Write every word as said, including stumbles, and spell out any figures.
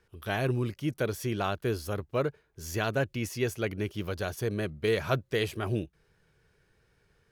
غیر ملکی ترسیلات زر پر زیادہ ٹی سی ایس لگنے کی وجہ سے میں بے حد طیش میں ہوں۔